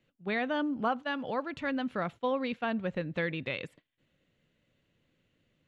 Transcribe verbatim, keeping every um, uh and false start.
Wear them, love them, or return them for a full refund within thirty days.